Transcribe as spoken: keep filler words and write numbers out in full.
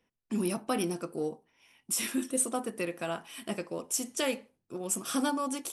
でもやっぱりなんかこう、自分で育ててるから、なんかこう、ちっちゃい、もうその花の時期